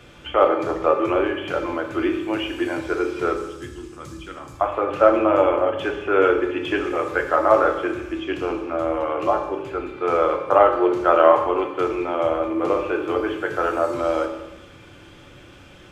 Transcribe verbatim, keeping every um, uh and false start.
s-ar îndrepta Dunării, și anume turismul și, bineînțeles, pescuitul tradițional. Asta înseamnă acces dificil pe canale, acces dificil în lacuri. Sunt praguri care au apărut în numeroase zone și pe care le-am